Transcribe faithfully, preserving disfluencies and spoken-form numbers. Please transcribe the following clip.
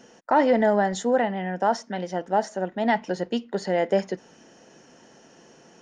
Kahjunõue on suurenenud astmeliselt vastavalt menetluse pikkusele ja tehtud